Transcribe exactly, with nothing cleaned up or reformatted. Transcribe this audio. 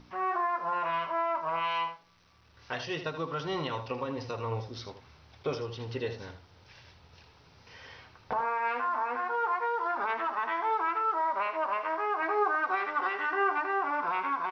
А еще есть такое упражнение, вот тромбонист одного услышал. Тоже очень интересное.